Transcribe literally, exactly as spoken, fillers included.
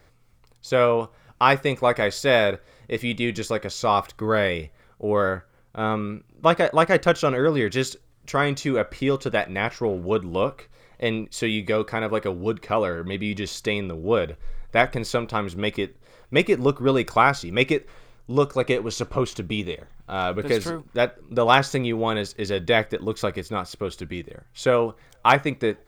So I think, like I said, if you do just like a soft gray, or um, like I like I touched on earlier, just trying to appeal to that natural wood look, and so you go kind of like a wood color. Maybe you just stain the wood. That can sometimes make it make it look really classy. Make it look like it was supposed to be there. Uh, because that the last thing you want is, is a deck that looks like it's not supposed to be there. So I think that